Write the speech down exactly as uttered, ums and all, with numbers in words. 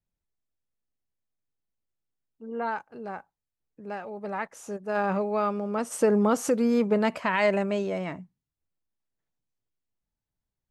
لا لا لا، وبالعكس ده هو ممثل مصري بنكهة عالمية يعني.